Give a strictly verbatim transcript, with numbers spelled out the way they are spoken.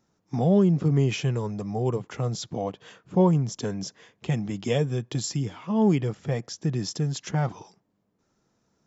More information on the mode of transport, for instance, can be gathered to see how it affects the distance traveled.